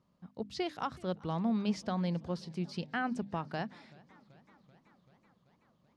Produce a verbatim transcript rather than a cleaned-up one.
Op zich achter het plan om misstanden in de prostitutie aan te pakken.